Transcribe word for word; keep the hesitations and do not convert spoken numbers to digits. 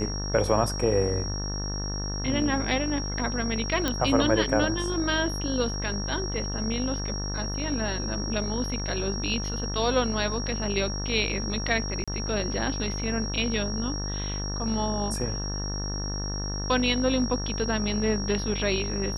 personas que... Eran, eran afroamericanos. afroamericanos. Y no, no nada más los cantantes, también los que hacían la, la, la música, los beats, o sea, todo lo nuevo que salió que es muy característico del jazz, lo hicieron ellos, ¿no? Como sí. poniéndole un poquito también de, de sus raíces,